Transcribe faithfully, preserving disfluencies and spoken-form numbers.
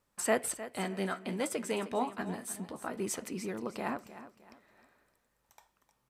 assets. And then in this example, I'm going to simplify these so it's easier to look at.